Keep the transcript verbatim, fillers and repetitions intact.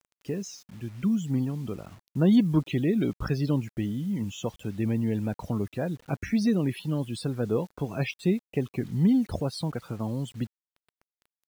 caisse de douze millions de dollars. Nayib Bukele, le président du pays, une sorte d'Emmanuel Macron local, a puisé dans les finances du Salvador pour acheter quelques mille trois cent quatre-vingt-onze bitcoins.